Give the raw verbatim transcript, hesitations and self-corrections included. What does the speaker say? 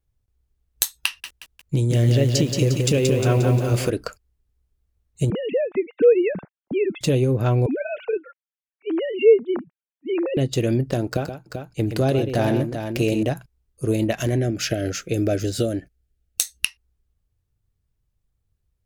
Ninyanja ki erikukirayo obuhango omu Africa? Enyanja ya Victoria erikukirayo obuhango omu Africa. Enyanja egi neina kilomita nka emitwaro etaano kenda rwenda ana na mushanju embaju zoona.